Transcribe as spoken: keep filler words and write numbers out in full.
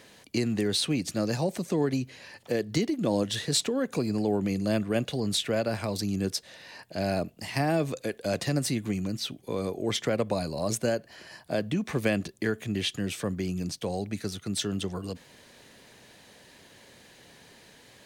in their suites. Now, the Health Authority uh, did acknowledge historically in the Lower Mainland, rental and strata housing units uh, have uh, uh, tenancy agreements uh, or strata bylaws that uh, do prevent air conditioners from being installed because of concerns over the